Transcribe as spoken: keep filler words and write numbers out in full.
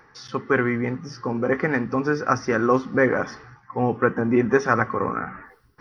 supervivientes convergen entonces hacia Las Vegas como pretendientes a la corona.